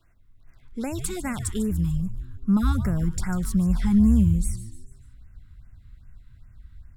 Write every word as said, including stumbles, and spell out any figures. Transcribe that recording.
Later that evening, Margot tells me her news.